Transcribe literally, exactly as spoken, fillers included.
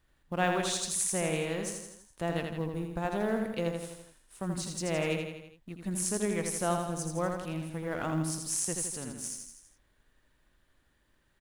What I wish to say is that it will be better if, from today, you consider yourself as working for your own subsistence.